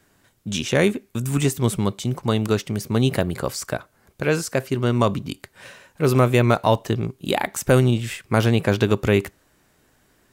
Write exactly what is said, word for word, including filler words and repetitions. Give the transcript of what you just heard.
Dzisiaj w dwudziestym ósmym odcinku moim gościem jest Monika Mikowska, prezeska firmy Mobidic. Rozmawiamy o tym, jak spełnić marzenie każdego projektu.